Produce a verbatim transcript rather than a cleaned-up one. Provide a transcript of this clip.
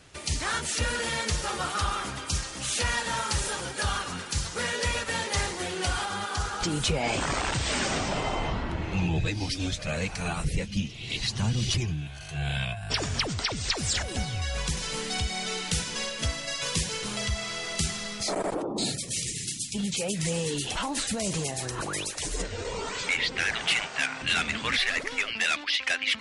I'm shooting from my heart, shadows of the dark, we're living and we love. D J. Movemos nuestra década hacia ti, Star ochenta. D J V, Pulse Radio. Star ochenta, la mejor selección de la música disco.